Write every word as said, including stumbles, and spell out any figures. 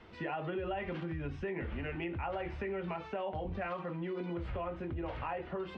See, I really like him because he's a singer, you know what I mean? I like singers myself, hometown from Newton, Wisconsin. You know, I personally